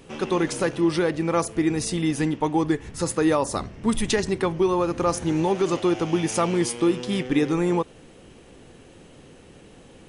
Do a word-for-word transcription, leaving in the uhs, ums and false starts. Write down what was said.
который, кстати, уже один раз переносили из-за непогоды, состоялся. Пусть участников было в этот раз немного, зато это были самые стойкие и преданные ему.